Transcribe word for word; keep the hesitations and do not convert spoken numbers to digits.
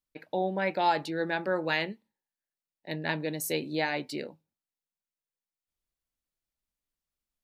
like, oh my God, do you remember when? And I'm going to say, yeah, I do.